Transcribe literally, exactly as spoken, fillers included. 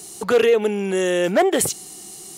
قري من مندس